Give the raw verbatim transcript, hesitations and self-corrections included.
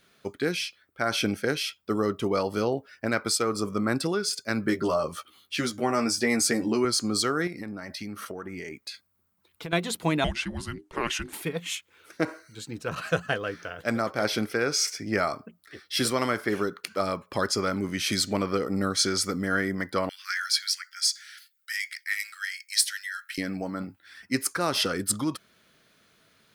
Soap Dish, Passion Fish, The Road to Wellville, and episodes of The Mentalist and Big Love. She was born on this day in Saint Louis, Missouri in nineteen forty-eight. Can I just point out she was in Passion Fish? Just need to highlight that. And not Passion Fist? Yeah. She's one of my favorite uh, parts of that movie. She's one of the nurses that Mary McDonnell hires, who's like this big, angry Eastern European woman. It's kasha. It's good.